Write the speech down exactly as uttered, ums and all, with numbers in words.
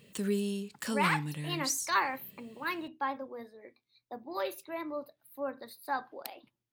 Three kilometers. Wrapped in a scarf and blinded by the wizard, the boys scrambled for the subway.